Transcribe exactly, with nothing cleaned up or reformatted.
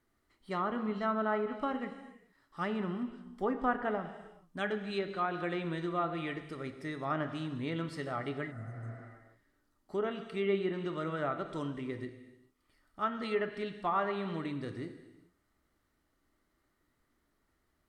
யாரும் இல்லாமலாயிருப்பார்கள். ஆயினும் போய் பார்க்கலாம். நடுங்கிய கால்களை மெதுவாக எடுத்து வைத்து வானதி மேலும் சில அடிகள் குரல் கீழே இருந்து வருவதாக தோன்றியது. அந்த இடத்தில் பாதையும் முடிந்தது.